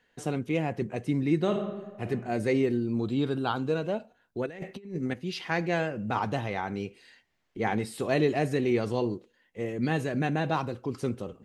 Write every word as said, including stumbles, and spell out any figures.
مثلا فيها هتبقى تيم ليدر، هتبقى زي المدير اللي عندنا ده، ولكن مفيش حاجة بعدها يعني. يعني السؤال الأزلي يظل، آه، ماذا ما ما بعد الكول سنتر؟